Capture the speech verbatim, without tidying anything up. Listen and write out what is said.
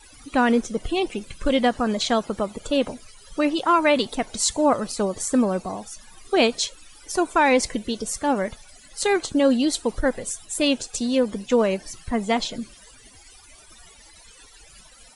gone into the pantry to put it up on the shelf above the table, where he already kept a score or so of similar balls, which, so far as could be discovered, served no useful purpose save to yield the joy of possession.